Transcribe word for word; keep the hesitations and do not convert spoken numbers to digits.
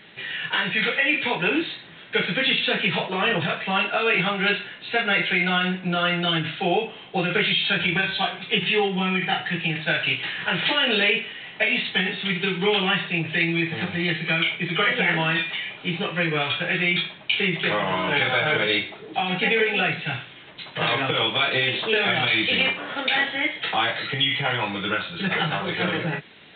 And if you've got any problems, go to the British Turkey hotline or helpline oh eight hundred, seven eight three nine, nine nine four or the British Turkey website if you're worried about cooking a turkey. And finally, Eddie Spence, with the royal icing thing with a couple of years ago, is a great friend of mine. He's not very well, so Eddie, please get oh, get better, Eddie. I'll give you a ring later. Oh, Phil, that is amazing. Is it converted? I, can you carry on with the rest of the stuff?